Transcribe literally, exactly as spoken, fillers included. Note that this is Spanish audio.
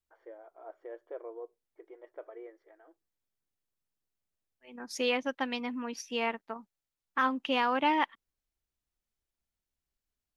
hacia, hacia este robot que tiene esta apariencia, ¿no? Bueno, sí, eso también es muy cierto. Aunque ahora